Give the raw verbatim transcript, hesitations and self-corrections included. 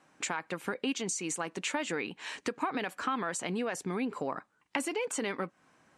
attractive for agencies like the Treasury, Department of Commerce, and U S Marine Corps. As an incident